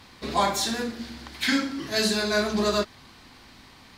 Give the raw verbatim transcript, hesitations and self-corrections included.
Partisinin tüm eczanelerinin burada